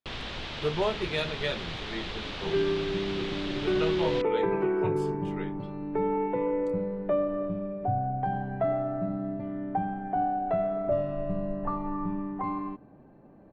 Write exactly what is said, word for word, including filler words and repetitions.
The boy began again to read his book. He was no longer able to concentrate.